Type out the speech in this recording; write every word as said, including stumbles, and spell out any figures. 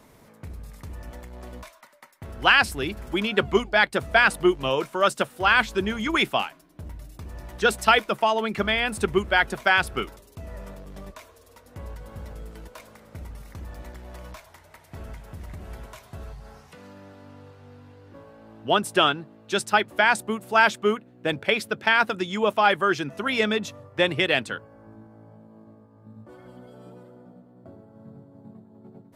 Lastly, we need to boot back to fast boot mode for us to flash the new U E F I. Just type the following commands to boot back to fast boot. Once done, just type fastboot flash boot, then paste the path of the U E F I version three image, then hit enter.